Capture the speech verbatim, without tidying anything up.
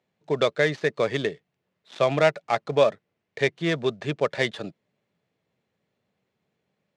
କୁ ଡକାଇ ସେ କହିଲେ, ସମ୍ରାଟ ଆକବର ଠେକିଏ ବୁଦ୍ଧି ପଠାଇଛନ୍ତି।